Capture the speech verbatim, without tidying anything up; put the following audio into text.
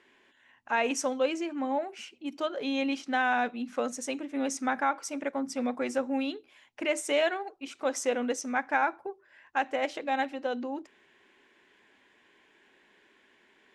Aí são dois irmãos e, todo, e eles na infância sempre viam esse macaco, sempre acontecia uma coisa ruim. Cresceram, esqueceram desse macaco até chegar na vida adulta.